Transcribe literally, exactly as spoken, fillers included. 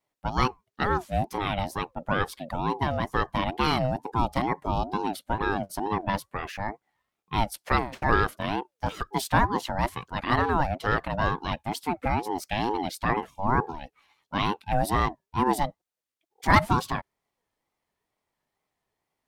But like, I don't feel tired. I was like, Bobrovsky going down. I thought that again with the goaltender pull. The Leafs put on some of their best pressure. And it's from fourth, right? The, the start was horrific. Like, I don't know what you're talking about. Like, there's three periods in this game, and they started horribly. Like, it was a, it was a dreadful start.